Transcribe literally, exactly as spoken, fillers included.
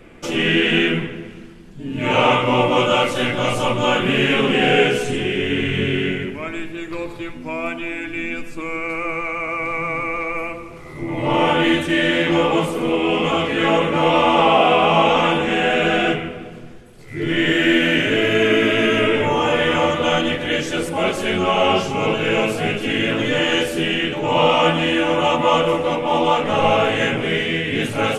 Яко вода всех соблазнил еси. Хвалите Господь, Пане лица. Хвалите Его во струнах Иордане. Ты, о Иордане, креща спаси наш, воды осветил еси, дланью раба рукополагаемый, и страсть